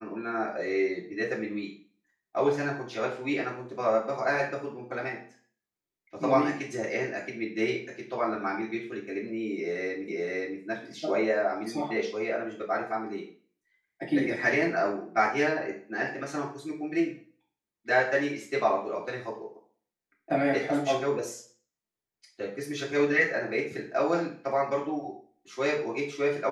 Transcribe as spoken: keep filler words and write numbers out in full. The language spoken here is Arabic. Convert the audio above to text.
قلنا آآ بدايةً من وي، أول سنة كنت شغال في وي أنا كنت ب باخ قاعد باخد مكالمات، فطبعًا جميل. أكيد زهقان، أكيد متضايق، أكيد طبعًا لمّا عميل بيدخل يكلمني آآ م آآ متنرفز صح، شوية، عميل صح. متضايق شوية، أنا مش بابقى عارف أعمل إيه. أكيد، لكن أكيد. حاليًا أو بعديها اتنقلت مثلًا قسم complain ده تاني step على طول أو تاني خطوة، تمام، بقيت حلو قسم أوي. شكاوي بس. طيب قسم الشكاوي ديّة أنا بقيت في الأول طبعًا برضه شوية واجهت شوية في الأول